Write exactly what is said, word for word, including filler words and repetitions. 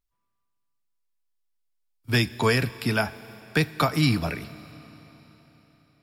Veikko Erkkilä, Pekka Iivari.